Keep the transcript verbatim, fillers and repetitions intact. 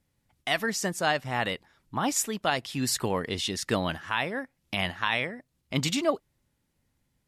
Ever since I've had it, my Sleep I Q score is just going higher and higher. And did you know